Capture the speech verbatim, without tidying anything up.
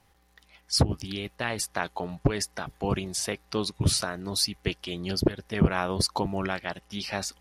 Su dieta está compuesta por insectos, gusanos y pequeños vertebrados como lagartijas